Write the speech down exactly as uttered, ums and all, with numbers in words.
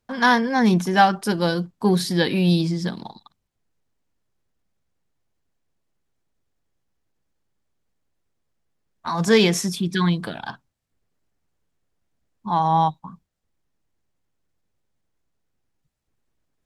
那那你知道这个故事的寓意是什么吗？哦，这也是其中一个啦。哦，